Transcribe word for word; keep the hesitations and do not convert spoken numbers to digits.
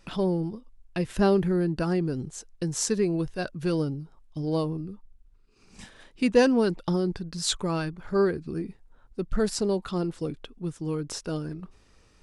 home, I found her in diamonds and sitting with that villain alone. He then went on to describe hurriedly the personal conflict with Lord Steyne.